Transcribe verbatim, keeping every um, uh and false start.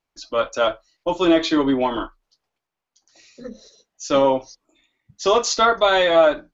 But uh, hopefully next year will be warmer. So, so let's start by uh,